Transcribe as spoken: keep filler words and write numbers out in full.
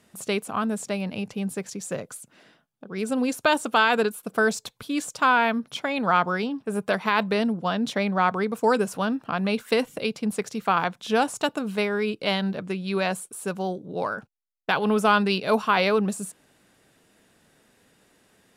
states on this day in eighteen sixty-six. The reason we specify that it's the first peacetime train robbery is that there had been one train robbery before this one on May fifth, eighteen sixty-five, just at the very end of the U S Civil War. That one was on the Ohio and Mississippi